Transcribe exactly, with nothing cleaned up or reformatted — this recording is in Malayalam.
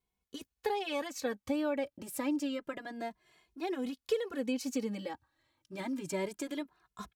ഇത്രയേറെ ശ്രദ്ധയോടെ ഡിസൈൻ ചെയ്യപ്പെടുമെന്ന് ഞാൻ ഒരിക്കലും പ്രതീക്ഷിച്ചിരുന്നില്ല. ഞാൻ വിചാരിച്ചതിലും